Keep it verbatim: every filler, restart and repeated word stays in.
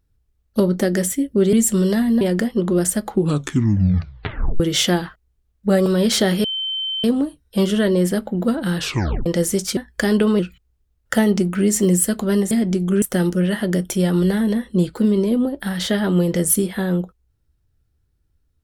Obutagasi buri abiri munaana omuyaga nigubaasa kuhuha buri shaaha. Bwanyima y'eshaaha emwe enjura neeza kugwa aha shenda z'ekiro kandi omwiro kandi degrees niziza kuba niziha degrees zitamburira ahagati ya munaana n'ikumi n'emwe aha shaaha mwenda z'eihangwe.